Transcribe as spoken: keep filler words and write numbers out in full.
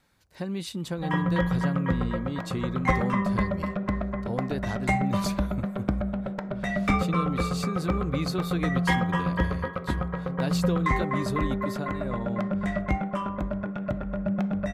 텔미 신청했는데 과장님이 제 이름 Don't Tell Me. 더운데 다들 힘내죠. 신현미 씨, 신승은 미소 속에 미친 그대. 네, 그렇죠. 날씨 더우니까 미소를 잊고 사네요.